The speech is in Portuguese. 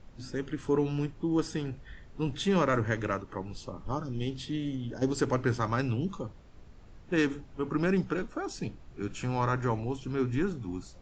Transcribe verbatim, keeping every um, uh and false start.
sempre foram muito assim, não tinha horário regrado para almoçar. Raramente. Aí você pode pensar, mas nunca teve. Meu primeiro emprego foi assim. Eu tinha um horário de almoço de meio-dia às duas.